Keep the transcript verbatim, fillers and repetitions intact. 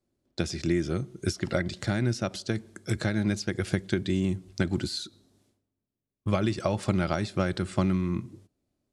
das ich lese. Es gibt eigentlich keine Substack, äh, keine Netzwerkeffekte, die, na gut, ist, weil ich auch von der Reichweite von einem